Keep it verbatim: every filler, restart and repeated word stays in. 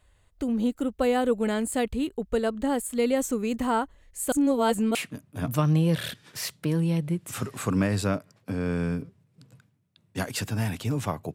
तुम्ही कृपया रुग्णांसाठी उपलब्ध असलेल्या सुविधा Wanneer speel jij dit? Voor, voor mij is dat... Uh, ja, ik zet dat eigenlijk heel vaak op.